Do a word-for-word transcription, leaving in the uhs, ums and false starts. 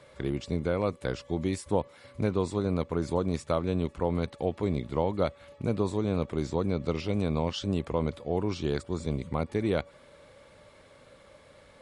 krivičnih dela, teško ubistvo, nedozvoljena proizvodnja i stavljanje u promet opojnih droga, nedozvoljena proizvodnja, držanje, nošenje i promet oružja i eksplozivnih materija,